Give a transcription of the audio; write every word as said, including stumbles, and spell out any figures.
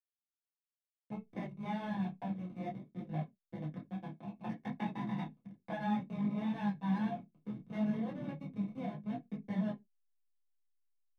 Extraña familiares de la, de la persona, ¿no? Para que vinieran a, y alrededor de las noticias, ¿no? Que